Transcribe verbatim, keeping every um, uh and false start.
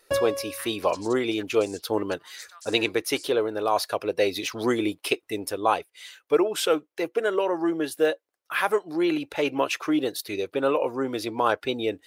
twenty fever. I'm really enjoying the tournament. I think in particular in the last couple of days, it's really kicked into life. But also, there have been a lot of rumours that I haven't really paid much credence to. There have been a lot of rumours, in my opinion,